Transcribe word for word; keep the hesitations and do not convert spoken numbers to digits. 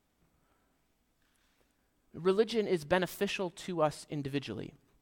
Religion is beneficial to us individually.